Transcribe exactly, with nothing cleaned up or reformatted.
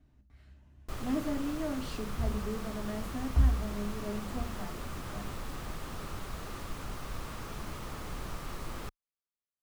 نظریه آشوب پدیده بلامصب توانایی را اینطور تعریف می‌کند: